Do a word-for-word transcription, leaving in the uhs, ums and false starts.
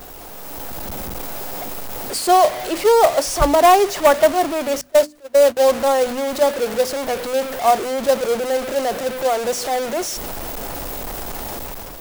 So, if you summarize whatever we discussed today about the use of regression technique or use of rudimentary method to understand this,